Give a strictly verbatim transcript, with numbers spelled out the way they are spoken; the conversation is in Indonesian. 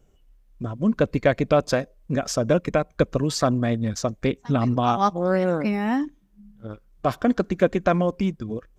Namun ketika kita cek, nggak sadar kita keterusan mainnya sampai, sampai lama. Ya. Bahkan ketika kita mau tidur,